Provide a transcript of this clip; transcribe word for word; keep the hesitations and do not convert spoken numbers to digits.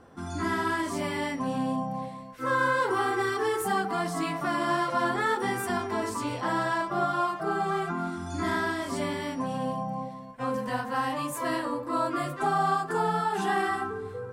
Na ziemi chwała na wysokości, chwała na wysokości, a pokój na ziemi. Oddawali swe ukłony w pokorze.